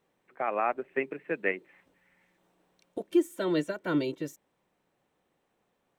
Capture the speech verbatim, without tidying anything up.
escalada sem precedentes. O que são exatamente